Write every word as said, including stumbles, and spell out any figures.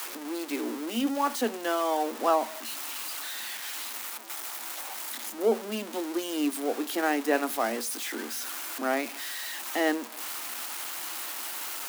we do. We want to know, well, what we believe, what we can identify as the truth, right? And